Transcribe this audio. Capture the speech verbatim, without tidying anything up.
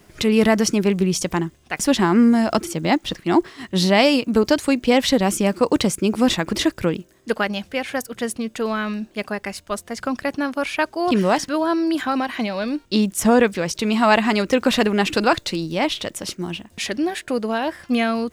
Czyli radośnie wielbiliście Pana. Tak, słyszałam od Ciebie przed chwilą, że był to Twój pierwszy raz jako uczestnik w Orszaku Trzech Króli. Dokładnie. Pierwszy raz uczestniczyłam jako jakaś postać konkretna w Orszaku. Kim byłaś? Byłam Michałem Archaniołem. I co robiłaś? Czy Michał Archanioł tylko szedł na szczudłach, czy jeszcze coś może? Szedł na szczudłach, miał